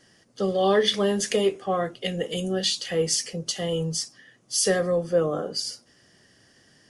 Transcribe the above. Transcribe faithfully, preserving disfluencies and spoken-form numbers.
The large landscape park in the English taste contains several villas.